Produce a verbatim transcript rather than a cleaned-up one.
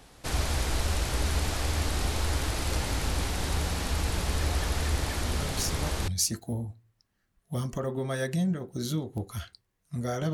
Nsiko Wampologoma yagenda okuzuukuka ng'alaba